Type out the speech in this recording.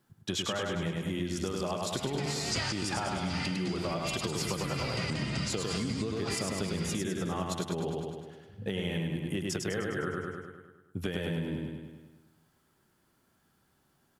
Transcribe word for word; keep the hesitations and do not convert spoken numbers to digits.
Describing it is those obstacles, is how you deal with obstacles fundamentally. So if you look at something and see it as an obstacle and it's a barrier, then